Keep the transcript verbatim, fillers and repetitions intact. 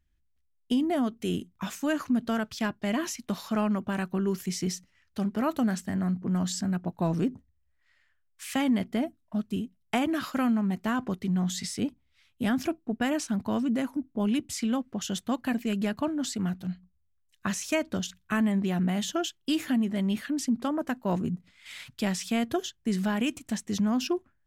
είναι ότι αφού έχουμε τώρα πια περάσει το χρόνο παρακολούθησης των πρώτων ασθενών που νόσησαν από COVID, φαίνεται ότι ένα χρόνο μετά από την νόσηση, οι άνθρωποι που πέρασαν COVID έχουν πολύ ψηλό ποσοστό καρδιαγγειακών νοσημάτων, ασχέτως αν ενδιαμέσως είχαν ή δεν είχαν συμπτώματα COVID και ασχέτως της βαρύτητας της νόσου